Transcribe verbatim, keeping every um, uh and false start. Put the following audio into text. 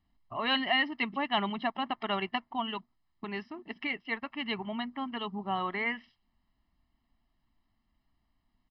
Obvio, en ese tiempo se ganó mucha plata, pero ahorita con lo, con eso, es que es cierto que llegó un momento donde los jugadores